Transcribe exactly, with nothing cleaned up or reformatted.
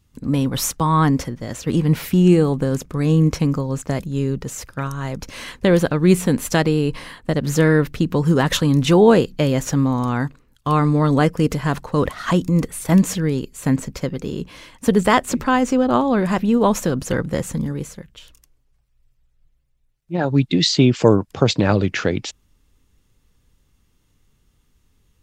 may respond to this or even feel those brain tingles that you described. There was a recent study that observed people who actually enjoy A S M R are more likely to have, quote, heightened sensory sensitivity. So does that surprise you at all, or have you also observed this in your research? Yeah, we do see for personality traits